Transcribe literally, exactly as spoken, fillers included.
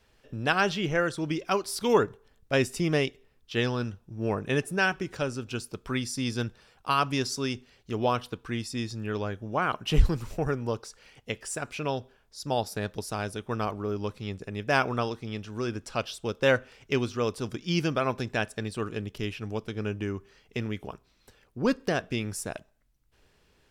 Najee Harris will be outscored by his teammate Jaylen Warren. And it's not because of just the preseason. Obviously, you watch the preseason, you're like, wow, Jaylen Warren looks exceptional. Small sample size. Like, we're not really looking into any of that. We're not looking into really the touch split there. It was relatively even, but I don't think that's any sort of indication of what they're going to do in week one. With that being said,